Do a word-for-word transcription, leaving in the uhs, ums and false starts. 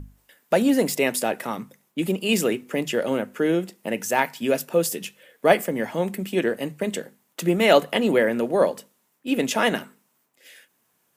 By using Stamps dot com, you can easily print your own approved and exact U S postage right from your home computer and printer, to be mailed anywhere in the world, even China.